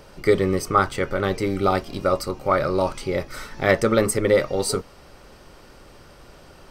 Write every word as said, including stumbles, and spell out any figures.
good in this matchup, and I do like Yveltal quite a lot here. Uh, double Intimidate also